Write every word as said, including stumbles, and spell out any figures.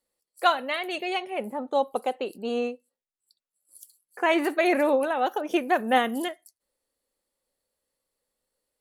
ก่อนหน้านี้ก็ยังเห็นทำตัวปกติดีใครจะไปรู้ล่ะว่าเขาคิดแบบนั้นน่ะ